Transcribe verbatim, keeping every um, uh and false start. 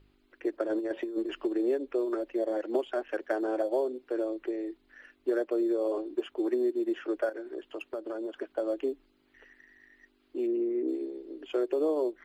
que para mí ha sido un descubrimiento, una tierra hermosa, cercana a Aragón, pero que yo la he podido descubrir y disfrutar estos cuatro años que he estado aquí. Y sobre todo